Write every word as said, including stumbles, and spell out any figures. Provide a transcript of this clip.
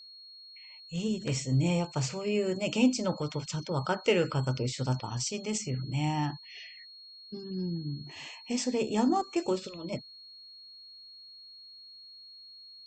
いいですね。やっぱそういうね、現地のことをちゃんと分かってる方と一緒だと安心ですよね。うん。え、それ山結構そのね、